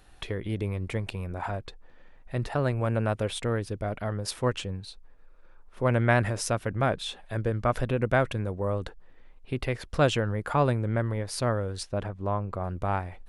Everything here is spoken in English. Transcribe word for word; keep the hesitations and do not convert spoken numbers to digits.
to your eating and drinking in the hut, and telling one another stories about our misfortunes. For when a man has suffered much, and been buffeted about in the world, he takes pleasure in recalling the memory of sorrows that have long gone by.